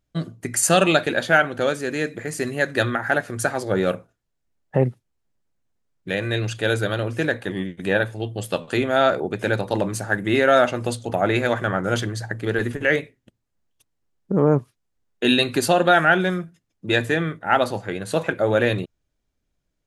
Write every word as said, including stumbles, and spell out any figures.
تكسر لك الاشعه المتوازيه ديت بحيث ان هي تجمعها لك في مساحه صغيره. حلو. لان المشكله زي ما انا قلت لك، جايه لك خطوط مستقيمه وبالتالي تتطلب مساحه كبيره عشان تسقط عليها، واحنا ما عندناش المساحه الكبيره دي في العين. تمام. الانكسار بقى يا معلم بيتم على سطحين. السطح الاولاني